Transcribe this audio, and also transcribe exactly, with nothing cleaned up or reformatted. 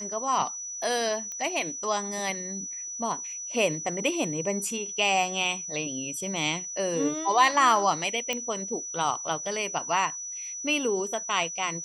มันก็บอกเออก็เห็นตัวเงินบอกเห็นแต่ไม่ได้เห็นในบัญชีแกไงอะไรอย่างงี้ใช่ไหมเอออืเพราะว่าเรามอ่ะไม่ได้เป็นคนถูกหลอกเราก็เลยแบบว่าไม่รู้สไตล์การ